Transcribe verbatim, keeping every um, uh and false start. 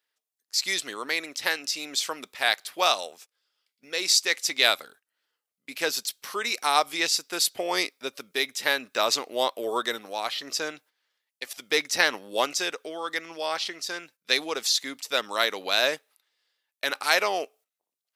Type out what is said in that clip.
excuse me, remaining ten teams from the Pac twelve may stick together, because it's pretty obvious at this point that the Big Ten doesn't want Oregon and Washington. If the Big Ten wanted Oregon and Washington, they would have scooped them right away. And I don't,